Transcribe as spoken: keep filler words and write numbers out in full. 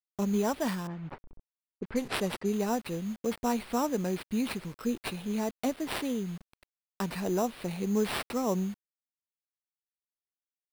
On the other hand, the Princess Guilliadun was by far the most beautiful creature he had ever seen, and her love for him was strong.